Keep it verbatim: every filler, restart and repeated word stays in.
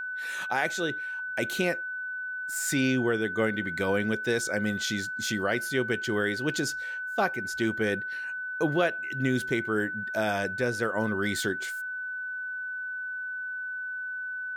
I actually, I can't see where they're going to be going with this. I mean, she's she writes the obituaries, which is fucking stupid. What newspaper uh, does their own research